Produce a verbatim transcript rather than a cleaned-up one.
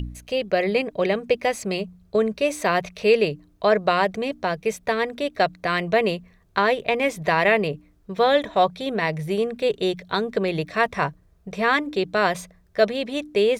के Berlin Olympics में उनके साथ खेले और बाद में पाकिस्तान के कप्तान बने, आई एन एस दारा ने, वर्ल्ड हॉकी मैगज़ीन के एक अंक में लिखा था, ध्यान के पास, कभी भी तेज़